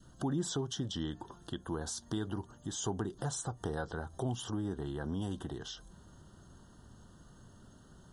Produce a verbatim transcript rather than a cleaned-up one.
Por isso eu te digo que tu és Pedro, e sobre esta pedra construirei a minha igreja.